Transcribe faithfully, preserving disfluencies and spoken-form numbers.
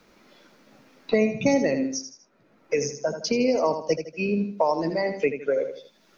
Tinkerins is a chair of the Green parliamentary group.